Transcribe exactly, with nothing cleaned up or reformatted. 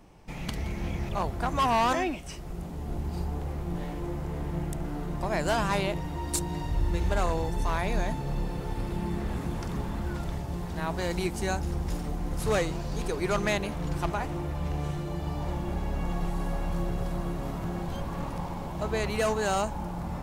Oh, come on. Dang it. Có vẻ rất là hay đấy. Mình bắt đầu khoái rồi đấy. Nào bây giờ đi được chưa? Xuôi như kiểu Iron Man ấy, khám vãi. Ơ bây giờ đi đâu bây giờ?